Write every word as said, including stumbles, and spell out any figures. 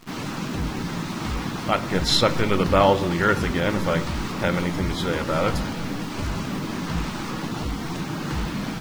not get sucked into the bowels of the earth again if I have anything to say about it.